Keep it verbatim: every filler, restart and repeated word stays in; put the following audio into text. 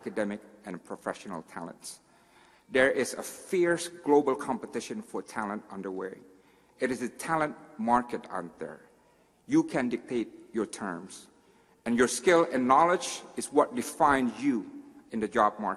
academic and professional talents. There is a fierce global competition for talent underway. It is a talent market out there. You can dictate your terms, and your skill and knowledge is what defines you in the job market.